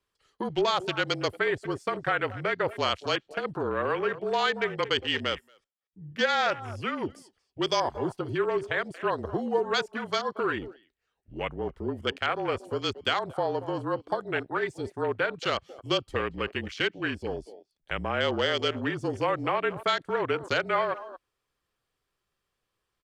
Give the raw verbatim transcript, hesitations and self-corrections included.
who blasted him in the face with some kind of mega flashlight, temporarily blinding the behemoth. Gadzooks! With our host of heroes hamstrung, who will rescue Valkyrie? What will prove the catalyst for this downfall of those repugnant racist rodentia, the turd-licking shit-weasels? Am I aware that weasels are not in fact rodents and are...